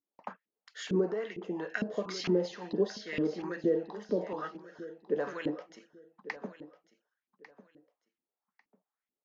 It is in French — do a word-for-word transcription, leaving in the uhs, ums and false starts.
Ce modèle est une approximation grossière du modèle contemporain de la Voie lactée.